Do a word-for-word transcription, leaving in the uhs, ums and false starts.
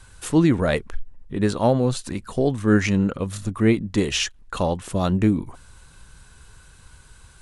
Fully ripe, it is almost a cold version of the great dish called fondue.